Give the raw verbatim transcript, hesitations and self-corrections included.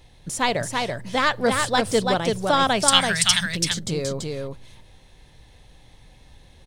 cider. cider. That reflected, that reflected what I what thought I saw her attempting, attempting to do. To do.